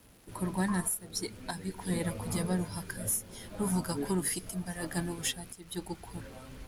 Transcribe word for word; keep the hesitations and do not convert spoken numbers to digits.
Rwanasabye abikorera kujya baruha akazi, ruvuga ko rufite imbaraga n'ubushake byo gukora.